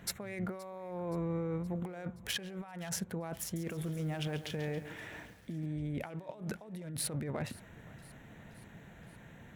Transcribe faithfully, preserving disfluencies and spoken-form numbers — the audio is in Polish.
swojego w ogóle przeżywania sytuacji, rozumienia rzeczy i albo od, odjąć sobie właśnie.